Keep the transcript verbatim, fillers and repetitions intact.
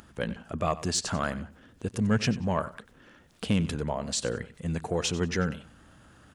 about this time that the merchant Mark came to the monastery in the course of a journey.